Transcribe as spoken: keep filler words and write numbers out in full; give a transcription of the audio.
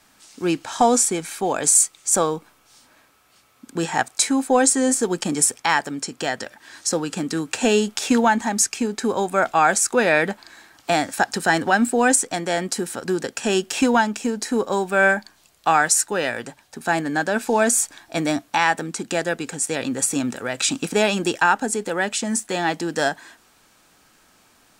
repulsive force. So we have two forces, we can just add them together. So we can do K Q one times Q two over R squared and to find one force, and then to do the K Q one Q two over R squared to find another force, and then add them together because they're in the same direction. If they're in the opposite directions, then I do the